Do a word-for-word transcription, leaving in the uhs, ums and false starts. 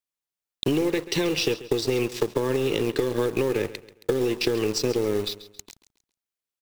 Nordic Township was named for Barney and Gerhard Nordic, early German settlers.